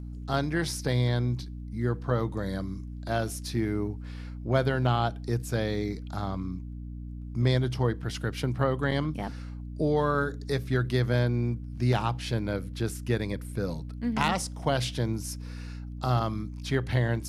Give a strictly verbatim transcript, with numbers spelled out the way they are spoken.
understand your program as to whether or not it's a um, mandatory prescription program, yep. or if you're given the option of just getting it filled. Mm-hmm. Ask questions um, to your parents